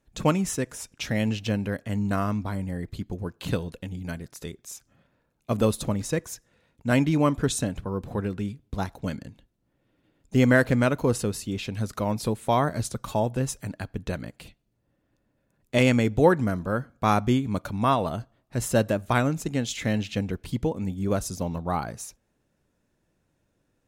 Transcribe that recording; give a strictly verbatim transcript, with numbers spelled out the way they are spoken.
twenty-six transgender and non-binary people were killed in the United States. Of those twenty-six, ninety-one percent were reportedly Black women. The American Medical Association has gone so far as to call this an epidemic. A M A board member Bobby Makamala has said that violence against transgender people in the U S is on the rise.